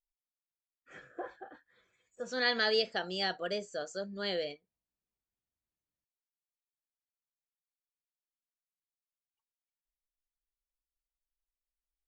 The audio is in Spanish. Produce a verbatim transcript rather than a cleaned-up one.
Sos un alma vieja, amiga, por eso, sos nueve.